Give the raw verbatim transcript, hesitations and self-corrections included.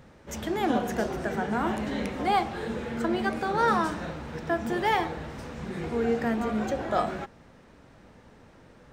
去年も使ってたかな。で髪型はふたつでこういう感じにちょっと